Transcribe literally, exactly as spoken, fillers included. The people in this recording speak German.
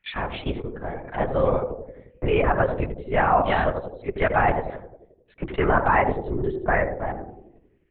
scharf schießen können. Also, nee, aber es gibt ja auch, ja. es gibt ja beides. Es gibt immer beides, zumindest bei, beim